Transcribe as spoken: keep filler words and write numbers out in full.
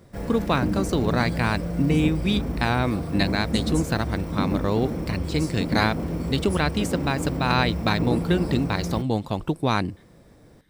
คุณผู้ฟังเข้าสู่รายการ Navy Arm นะครับในช่วงสารพันความรู้กันเช่นเคยครับในช่วงเวลาที่สบายๆบ่ายโมงครึ่งถึงบ่ายสองโมงของทุกวัน